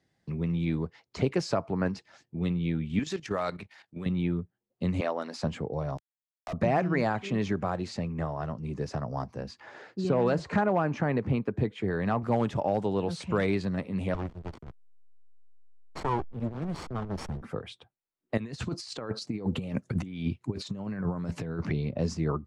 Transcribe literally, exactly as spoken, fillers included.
when you take a supplement, when you use a drug, when you inhale an essential oil. A bad mm-hmm. reaction is your body saying, no, I don't need this. I don't want this. Yeah. So that's kind of why I'm trying to paint the picture here. And I'll go into all the little okay. sprays and inhale. So you want to smell this thing first. And this what starts the organ, the what's known in aromatherapy as the or,